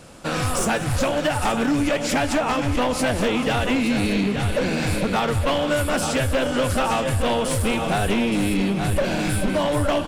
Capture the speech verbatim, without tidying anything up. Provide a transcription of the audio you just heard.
سجاد ابروی کج عباس حیدری در بام مسجد رخ عباس میپریم ما را